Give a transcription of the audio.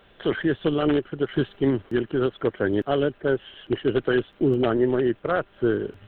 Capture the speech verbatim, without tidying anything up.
Cóż, jest to dla mnie przede wszystkim wielkie zaskoczenie, ale też myślę, że to jest uznanie mojej pracy.